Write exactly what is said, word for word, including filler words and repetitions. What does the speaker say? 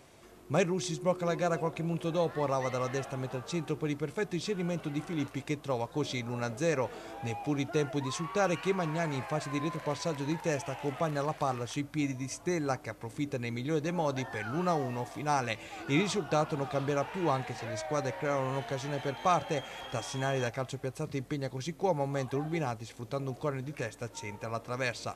Ma il Russi sblocca la gara qualche minuto dopo, Rava dalla destra mette al centro per il perfetto inserimento di Filippi che trova così l'uno a zero. Neppure il tempo di esultare che Magnani in fase di retropassaggio di testa accompagna la palla sui piedi di Stella che approfitta nel migliore dei modi per l'uno a uno finale. Il risultato non cambierà più anche se le squadre creano un'occasione per parte. Tassinari da calcio piazzato impegna così Cuomo mentre Urbinati sfruttando un corner di testa centra la traversa.